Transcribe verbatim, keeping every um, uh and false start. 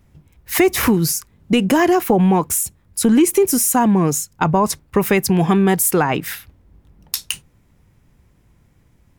Faithfuls, they gather for mosques to listen to sermons about Prophet Muhammad's life.